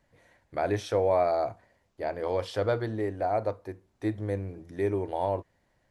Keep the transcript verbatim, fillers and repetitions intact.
معلش هو يعني هو الشباب اللي اللي قاعدة بتدمن ليل ونهار